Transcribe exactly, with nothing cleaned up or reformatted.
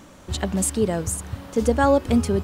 of mosquitoes to develop into a